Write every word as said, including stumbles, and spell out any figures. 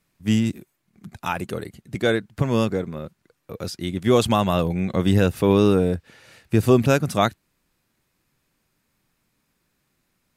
vi... Ej, det gjorde det ikke. Det gør det, på en måde gør det med os ikke. Vi var også meget, meget unge, og vi havde fået, øh, vi havde fået en pladekontrakt